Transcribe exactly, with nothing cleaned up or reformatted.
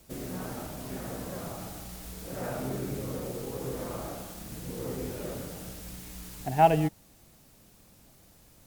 And how do you